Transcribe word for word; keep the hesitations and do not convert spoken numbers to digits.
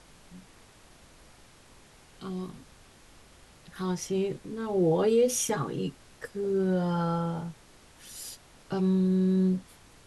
嗯，好，行，那我也想一个，嗯。